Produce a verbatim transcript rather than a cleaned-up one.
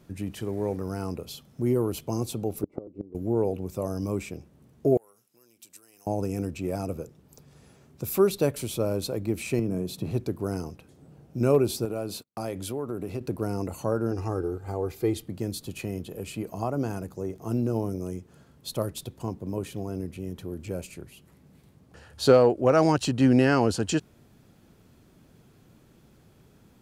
energy to the world around us. We are responsible for charging the world with our emotion, or learning to drain all the energy out of it. The first exercise I give Shayna is to hit the ground. Notice that as I exhort her to hit the ground harder and harder, how her face begins to change as she automatically, unknowingly, starts to pump emotional energy into her gestures. So what I want you to do now is I just